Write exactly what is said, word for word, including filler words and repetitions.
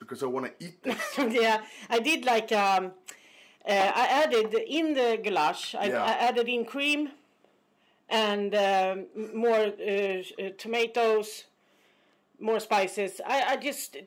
because I want to eat this. Yeah, I did like um, uh, I added in the goulash. I, yeah. I added in cream and um, more uh, tomatoes, more spices. I, I just